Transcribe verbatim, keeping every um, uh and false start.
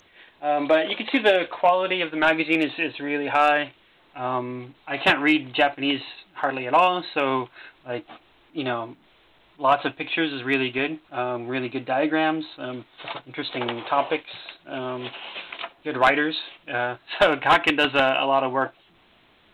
Um, but you can see the quality of the magazine is, is really high. Um, I can't read Japanese hardly at all, so like, you know, lots of pictures is really good. Um, really good diagrams, um, interesting topics, um, good writers. Uh, so Kaken does a, a lot of work